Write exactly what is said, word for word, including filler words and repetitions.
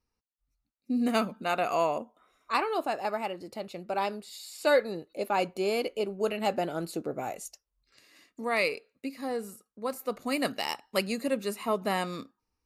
No, not at all. I don't know if I've ever had a detention, but I'm certain if I did, it wouldn't have been unsupervised. Right. Because what's the point of that? Like, you could have just held them